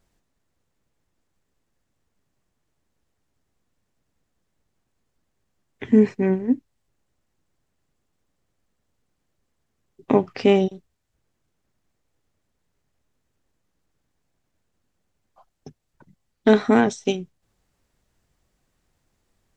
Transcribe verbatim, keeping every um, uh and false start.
Ujú. Ok, ajá, sí.